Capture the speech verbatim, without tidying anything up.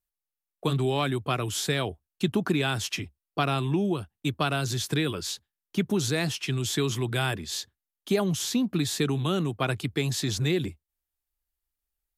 Quando olho para o céu, que tu criaste, para a lua e para as estrelas, que puseste nos seus lugares, que é um simples ser humano para que penses nele?